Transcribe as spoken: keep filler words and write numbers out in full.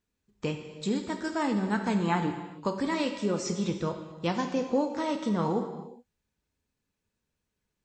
で、住宅街の中にある小倉駅を過ぎると、やがて高架駅の